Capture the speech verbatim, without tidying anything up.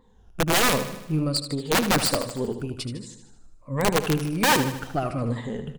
But now you must behave yourselves, little beeches, or I will give you a clout on the head.